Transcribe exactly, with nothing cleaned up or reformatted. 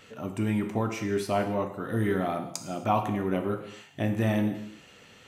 of doing your porch or your sidewalk or, or your uh, uh, balcony or whatever. And then